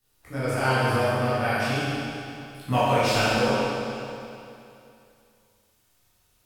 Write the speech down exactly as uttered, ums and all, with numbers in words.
Mert az áldozat nagybácsi, Makay Sándor,